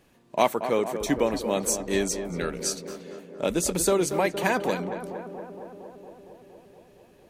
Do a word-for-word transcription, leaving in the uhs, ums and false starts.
Offer code for two bonus months is Nerdist. Uh, this episode is Mike Kaplan.